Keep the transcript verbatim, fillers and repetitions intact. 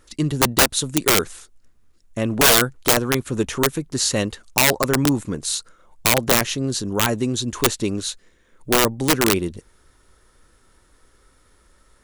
into the depths of the earth, and where, gathering for the terrific descent, all other movements, all dashings and writhings and twistings, were obliterated